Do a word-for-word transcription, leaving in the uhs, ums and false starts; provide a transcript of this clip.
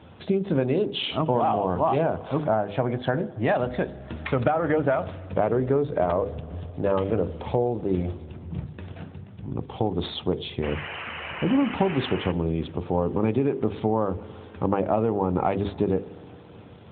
sixteenths of an inch oh, or wow, more. Wow. Yeah. Okay. Uh, shall we get started? Yeah, that's good. So battery goes out. Battery goes out. Now I'm going to pull the. I'm going to pull the switch here. I've never pulled the switch on one of these before. When I did it before on my other one, I just did it